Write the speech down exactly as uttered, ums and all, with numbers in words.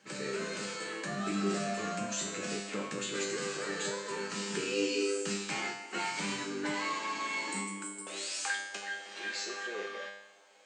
El mejor música de todos los tiempos. Kiss F M. Kiss F M.